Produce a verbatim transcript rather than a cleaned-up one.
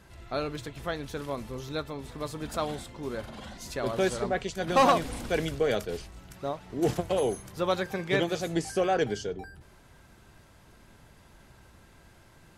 Ale robisz taki fajny czerwony, to źle to chyba sobie całą skórę z ciała. To, to jest chyba jakieś nawiązanie w Super Meat Boya też. No. Wow. Zobacz jak ten Gert... Wyglądasz jakbyś z Solary wyszedł.